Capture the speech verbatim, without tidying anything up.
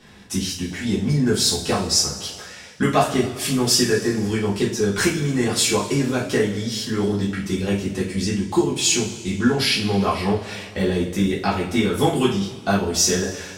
Depuis mille neuf cent quarante-cinq. Le parquet financier d'Athènes ouvre une enquête préliminaire sur Eva Kaili. L'eurodéputée grecque est accusée de corruption et blanchiment d'argent. Elle a été arrêtée vendredi à Bruxelles.